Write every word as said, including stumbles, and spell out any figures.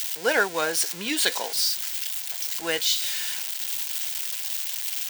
litter was musicals, which